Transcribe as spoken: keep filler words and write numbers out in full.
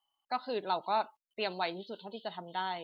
ก็คือเราก็เตรียมไว้ที่สุดเท่าที่จะทำได้